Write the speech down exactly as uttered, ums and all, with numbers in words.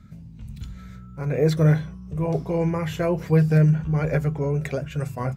And it is going to go, go on my shelf with um, my ever-growing collection of five